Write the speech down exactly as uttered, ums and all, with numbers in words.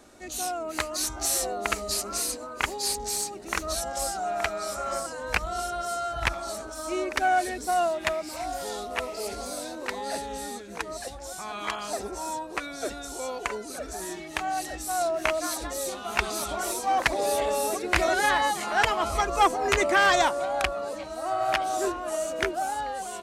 أنا وصلت قف من النكاية